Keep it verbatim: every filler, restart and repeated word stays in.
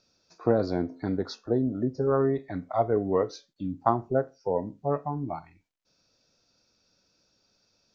present and explain literary and other works in pamphlet form or online.